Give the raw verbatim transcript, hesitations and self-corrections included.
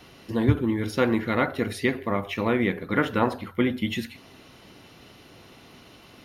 Признает универсальный характер всех прав человека — гражданских, политических,